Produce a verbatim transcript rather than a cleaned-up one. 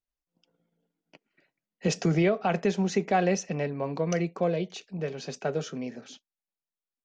Estudió artes musicales en el Montgomery College de los Estados Unidos.